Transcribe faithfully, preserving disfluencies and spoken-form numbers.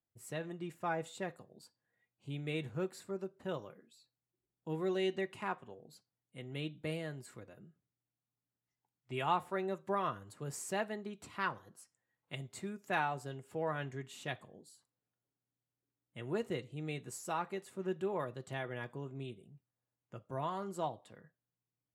seventy-five shekels, he made hooks for the pillars, overlaid their capitals, and made bands for them. The offering of bronze was seventy talents and two thousand four hundred shekels. And with it he made the sockets for the door of the tabernacle of meeting, the bronze altar,